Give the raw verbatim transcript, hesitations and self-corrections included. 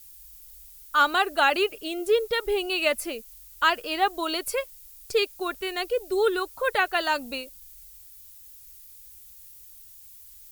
আমার গাড়ির ইঞ্জিনটা ভেঙে গেছে আর এরা বলেছে ঠিক করতে নাকি দু লক্ষ টাকা লাগবে।